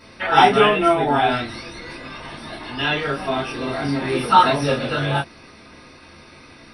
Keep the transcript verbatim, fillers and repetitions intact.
I don't know why. Now you're a fox.